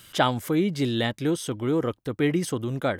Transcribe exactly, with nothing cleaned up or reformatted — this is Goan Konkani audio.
चांफई जिल्ल्यांतल्यो सगळ्यो रक्तपेढी सोदून काड.